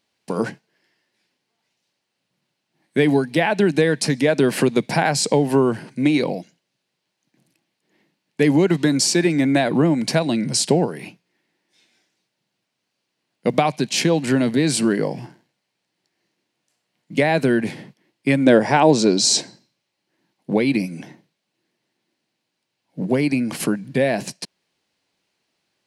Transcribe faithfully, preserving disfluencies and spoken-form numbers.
They were gathered there together for the Passover meal. They would have been sitting in that room telling the story about the children of Israel gathered in their houses, waiting, waiting for death